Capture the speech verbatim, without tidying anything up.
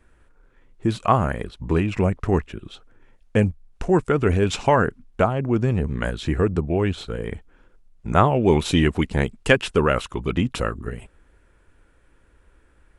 His eyes blazed like torches, and poor Featherhead's heart died within him as he heard the boys say, "Now we'll see if we can't catch the rascal that eats our grain."